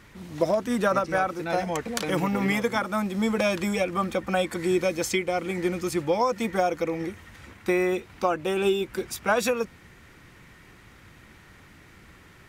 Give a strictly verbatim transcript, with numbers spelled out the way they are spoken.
बहुत ही ज़्यादा प्यार दिता है। हुण उम्मीद करदा हूँ जिम्मी वड़ैच दी एल्बम च अपना एक गीत है जस्सी डार्लिंग जिन्होंने तुसीं बहुत ही प्यार करोगे तो तुहाडे लई एक स्पैशल